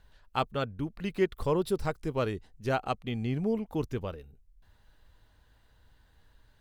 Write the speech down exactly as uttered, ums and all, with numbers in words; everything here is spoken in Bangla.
আপনার ডুপ্লিকেট খরচও থাকতে পারে যা আপনি নির্মূল করতে পারেন।